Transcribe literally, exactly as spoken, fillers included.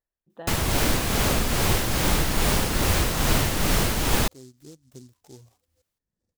пойдет далеко.